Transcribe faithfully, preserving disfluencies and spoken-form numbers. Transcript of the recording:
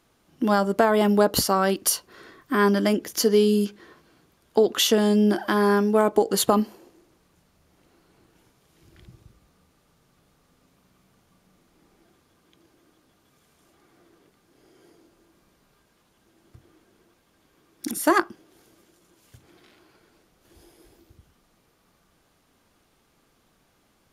well, the Barry M website and a link to the auction um, where I bought this one. That's that.